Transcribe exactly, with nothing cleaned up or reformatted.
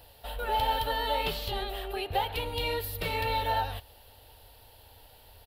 Revelation, we beckon you, Spirit of